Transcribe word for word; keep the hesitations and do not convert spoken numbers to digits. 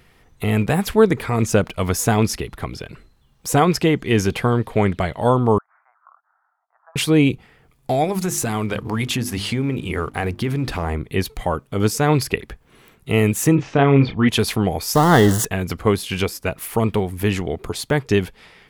And that's where the concept of a soundscape comes in. Soundscape is a term coined by R. Murray. Actually, all of the sound that reaches the human ear at a given time is part of a soundscape. And since sounds reach us from all sides, as opposed to just that frontal visual perspective,